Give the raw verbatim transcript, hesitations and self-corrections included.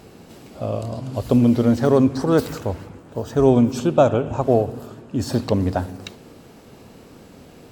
어, 어떤 분들은 새로운 프로젝트로 또 새로운 출발을 하고 있을 겁니다.